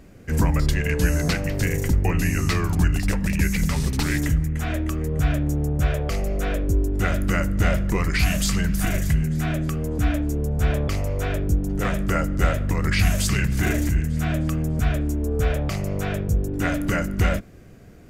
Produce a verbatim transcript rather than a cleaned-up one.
From a titty really made me think. Oily alert really got me edging on the brick. That, that, that butter sheep slim thick. That, that, that butter sheep slim thick. That, that, that